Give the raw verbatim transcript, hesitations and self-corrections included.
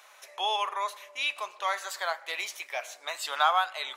porros y con todas esas características. Mencionaban el